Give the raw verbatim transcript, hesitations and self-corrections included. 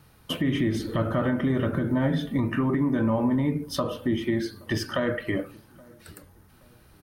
Subspecies are currently recognized, including the nominate subspecies described here.